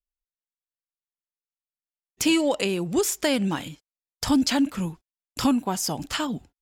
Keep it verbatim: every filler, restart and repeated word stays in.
ที โอ เอ วูสเตนใหม่ทนชั้นครูทนกว่าสองเท่า